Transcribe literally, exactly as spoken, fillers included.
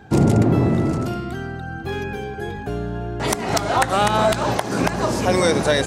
한국에 도착했습니다.